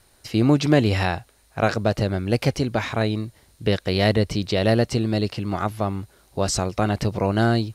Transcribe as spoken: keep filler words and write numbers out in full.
في مجملها رغبة مملكة البحرين بقيادة جلالة الملك المعظم وسلطنة بروناي